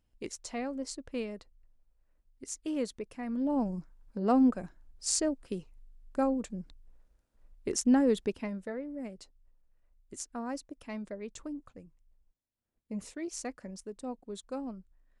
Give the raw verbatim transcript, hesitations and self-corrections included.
its tail disappeared. Its ears became long, longer, silky, golden. Its nose became very red. Its eyes became very twinkling. In three seconds the dog was gone,